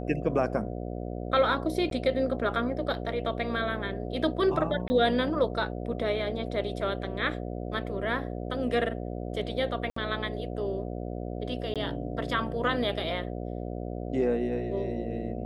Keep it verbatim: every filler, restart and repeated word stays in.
Dikitin ke belakang. Kalau aku sih dikitin ke belakang itu Kak, tari topeng Malangan. Itu pun oh. perpaduanan loh Kak, budayanya dari Jawa Tengah, Madura, Tengger. Jadinya topeng Malangan itu. Jadi kayak percampuran ya Kak ya. Iya iya iya iya.